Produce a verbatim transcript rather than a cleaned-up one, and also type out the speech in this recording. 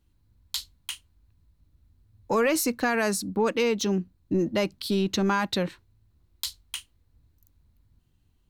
O resi karas boɗejum ɗakki tumatir.